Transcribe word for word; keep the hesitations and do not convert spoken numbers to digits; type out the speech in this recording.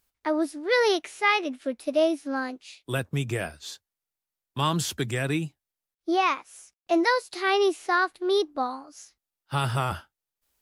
I was really excited for today's lunch. Let me guess. Mom's spaghetti? Yes, and those tiny soft meatballs. Ha ha.